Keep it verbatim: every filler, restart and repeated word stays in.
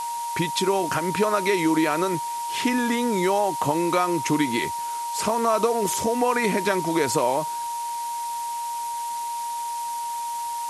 빛으로 간편하게 요리하는 힐링요 건강조리기 선화동 소머리 해장국에서